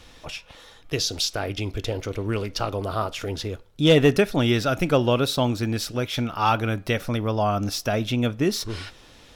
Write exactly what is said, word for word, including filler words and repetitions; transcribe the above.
Gosh, there's some staging potential to really tug on the heartstrings here. Yeah, there definitely is. I think a lot of songs in this selection are going to definitely rely on the staging of this. Mm-hmm.